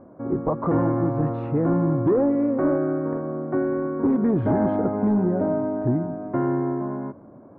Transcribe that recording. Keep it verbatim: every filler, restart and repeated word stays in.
И по кругу зачем бег, и бежишь от меня ты.